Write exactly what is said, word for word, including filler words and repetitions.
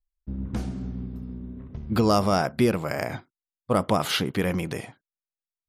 Глава первая. Пропавшие пирамиды.